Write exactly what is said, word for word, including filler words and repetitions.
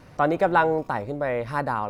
ตอนนี้กำลังไต่ขึ้นไปห้าดาว